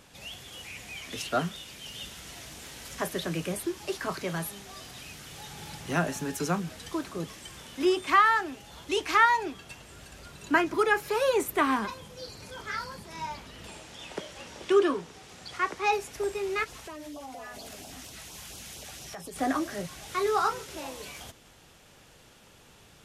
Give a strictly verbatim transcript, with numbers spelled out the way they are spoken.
Echt wahr? Hast du schon gegessen? Ich koch dir was. Ja, essen wir zusammen. Gut, gut. Li Kang! Li Kang! Mein Bruder Fei ist da. Ich bin nicht zu Hause. Dudu. Papa ist zu den Nachbarn gegangen. Das ist dein Onkel. Hallo, Onkel.